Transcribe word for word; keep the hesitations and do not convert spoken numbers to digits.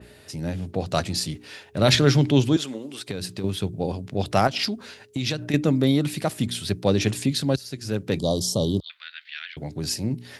assim, né? No portátil em si. Ela acho que ela juntou os dois mundos, que é você ter o seu portátil e já ter também ele ficar fixo. Você pode deixar ele fixo, mas se você quiser pegar e sair, alguma coisa assim,